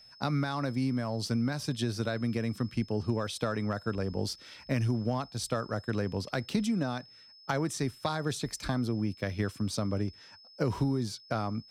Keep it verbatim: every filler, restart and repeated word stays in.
amount of emails and messages that I've been getting from people who are starting record labels and who want to start record labels. I kid you not, I would say five or six times a week I hear from somebody who is um,